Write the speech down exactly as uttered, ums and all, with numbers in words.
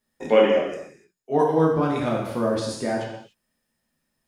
Bunny hug. Or or bunny hug for our Saskatchewan